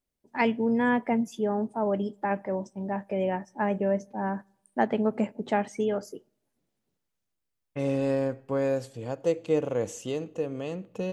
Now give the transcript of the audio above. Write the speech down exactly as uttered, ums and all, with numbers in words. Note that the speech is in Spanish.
¿Alguna canción favorita que vos tengas que digas, ah, yo esta la tengo que escuchar sí o sí? Eh, pues fíjate que recientemente